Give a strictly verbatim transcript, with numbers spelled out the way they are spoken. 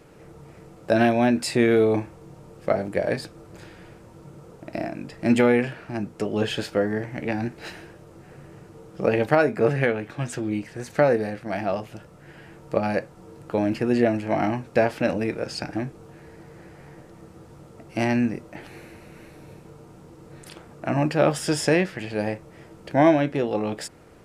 Then I went to Five Guys and enjoyed a delicious burger again. Like, I probably go there like once a week. That's probably bad for my health. But going to the gym tomorrow, definitely this time. And I don't know what else to say for today. Tomorrow might be a little